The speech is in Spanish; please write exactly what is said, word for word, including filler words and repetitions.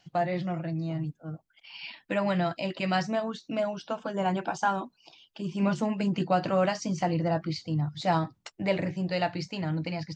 padres nos reñían y todo. Pero bueno, el que más me, gus- me gustó fue el del año pasado, que hicimos un veinticuatro horas sin salir de la piscina. O sea, del recinto de la piscina, no tenías que